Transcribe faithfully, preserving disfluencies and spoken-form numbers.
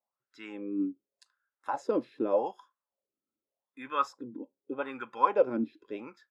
dem Wasserschlauch übers Gebo- über den Gebäuderand springt